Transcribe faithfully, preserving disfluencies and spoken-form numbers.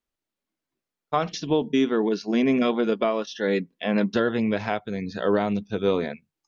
Constable Beaver was leaning over the balustrade and observing the happenings around the pavilion.